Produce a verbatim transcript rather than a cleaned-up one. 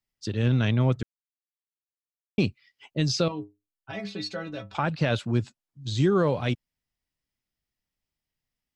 it in. I know what they're doing. And so I actually started that podcast with zero idea